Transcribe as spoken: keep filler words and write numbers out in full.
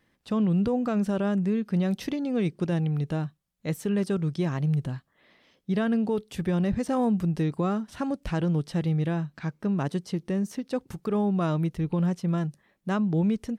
전 운동 강사라 늘 그냥 추리닝을 입고 다닙니다. 애슬레저 룩이 아닙니다. 일하는 곳 주변의 회사원분들과 사뭇 다른 옷차림이라 가끔 마주칠 땐 슬쩍 부끄러운 마음이 들곤 하지만 난 몸이 튼,